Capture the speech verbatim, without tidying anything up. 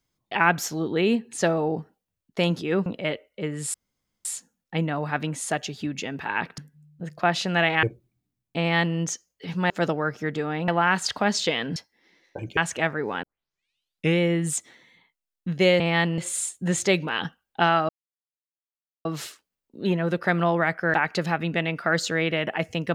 Absolutely. So thank you. It is, I know, having such a huge impact. The question that I asked, and my, for the work you're doing, my last question, thank you. Ask everyone, is this, and the stigma of, of, you know, the criminal record, fact of having been incarcerated. I think